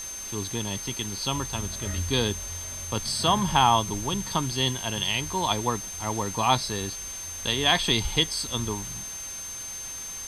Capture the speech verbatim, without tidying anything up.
feels good, and I think in the summertime it's going to be good. But somehow the wind comes in at an angle, I wear, I wear glasses, that it actually hits on the